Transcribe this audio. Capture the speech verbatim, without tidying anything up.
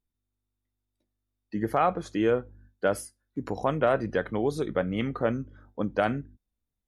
Die Gefahr bestehe, dass Hypochonder die Diagnose übernehmen können und dann